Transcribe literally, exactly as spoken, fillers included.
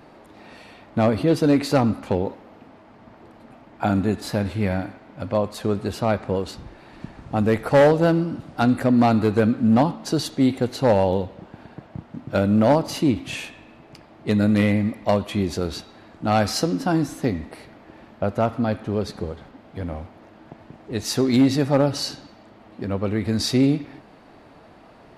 Now here's an example, and it said here about two disciples, and they called them and commanded them not to speak at all, uh, nor teach in the name of Jesus. Now I sometimes think that that might do us good, you know. It's so easy for us, you know, but we can see